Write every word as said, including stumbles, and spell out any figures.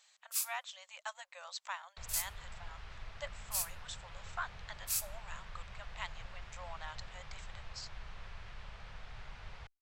and gradually the other girls found, as Nan had found, that Florrie was full of fun and an all-round good companion when drawn out of her diffidence.